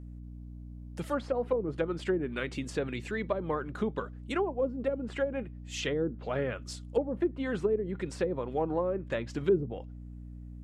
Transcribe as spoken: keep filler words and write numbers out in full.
The first cell phone was demonstrated in nineteen seventy-three by Martin Cooper. You know what wasn't demonstrated? Shared plans. Over fifty years later, you can save on one line thanks to Visible.